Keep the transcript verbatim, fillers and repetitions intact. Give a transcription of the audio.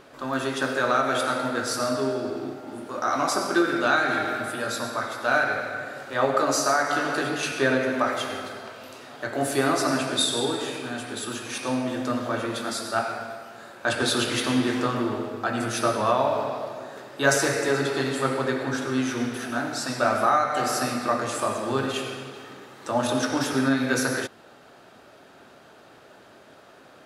Então a gente até lá vai estar conversando. A nossa prioridade em filiação partidária é alcançar aquilo que a gente espera de um partido. É confiança nas pessoas, né? As pessoas que estão militando com a gente na cidade, as pessoas que estão militando a nível estadual, e a certeza de que a gente vai poder construir juntos, né? Sem bravatas, sem trocas de favores. Então nós estamos construindo ainda essa questão.